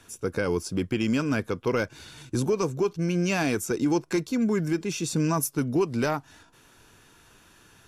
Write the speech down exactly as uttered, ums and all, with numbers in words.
Такая вот себе переменная, которая из года в год меняется. И вот каким будет две тысячи семнадцатый год для